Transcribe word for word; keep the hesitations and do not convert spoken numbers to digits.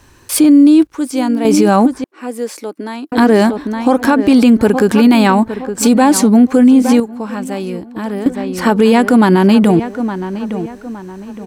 चीननि फुजियान रायजोआव हाजो स्लोदनाय आरो हरखाब बिल्डिंफोर गोग्लैनायाव जिबा सुबुंफोरनि जिउ खहा जायो आरो साब्रैया गोमानानै दं।